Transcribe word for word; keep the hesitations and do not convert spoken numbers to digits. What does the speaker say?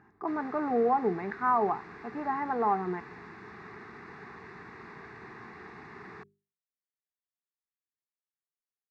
ก็มันก็รู้ว่าหนูไม่เข้าอ่ะแล้วพี่จะให้มันรอทำไม